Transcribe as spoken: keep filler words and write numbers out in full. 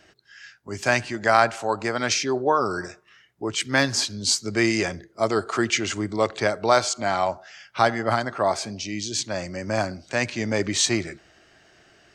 We thank you, God, for giving us your word, which mentions the bee and other creatures we've looked at. Bless now. Hide me behind the cross in Jesus' name. Amen. Thank you. You may be seated.